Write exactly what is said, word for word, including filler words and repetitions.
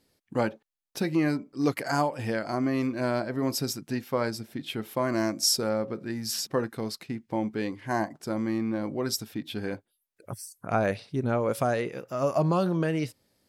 Right. Taking a look out here, I mean, uh, everyone says that DeFi is the future of finance, uh, but these protocols keep on being hacked. I mean, uh, what is the future here? I, you know, if I, uh, among many